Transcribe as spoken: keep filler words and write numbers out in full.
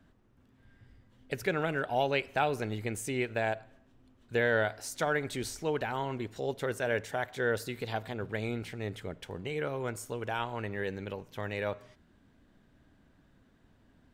It's going to render all eight thousand. You can see that they're starting to slow down, be pulled towards that attractor, so you could have kind of rain turn into a tornado and slow down, and you're in the middle of the tornado.